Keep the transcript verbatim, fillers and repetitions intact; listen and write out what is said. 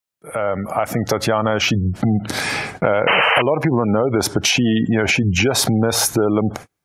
Um, I think Tatiana, she, uh, a lot of people don't know this, but she, you know, she just missed the Olymp